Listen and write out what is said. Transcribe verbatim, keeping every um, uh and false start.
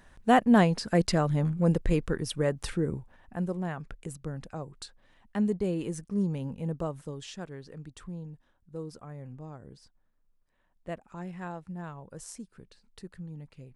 That night, I tell him, when the paper is read through, and the lamp is burnt out, and the day is gleaming in above those shutters and between those iron bars, that I have now a secret to communicate.